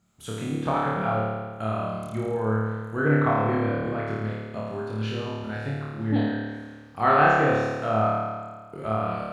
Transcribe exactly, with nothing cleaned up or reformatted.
So can you talk about um, your, we're going to call, we, have a, we like to make up words on the show, and I think we're, our last guest, uh, uh,